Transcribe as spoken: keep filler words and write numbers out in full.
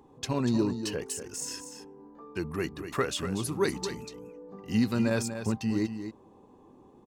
Tonio, Texas. The Great Depression was raging, even as twenty-eight